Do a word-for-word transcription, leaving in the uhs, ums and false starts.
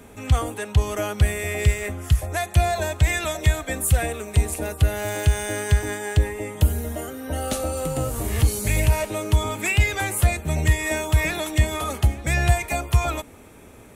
Mountain Borame, the color belong you've been silent this time.